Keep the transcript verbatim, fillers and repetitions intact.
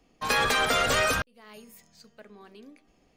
Hey guys, super morning.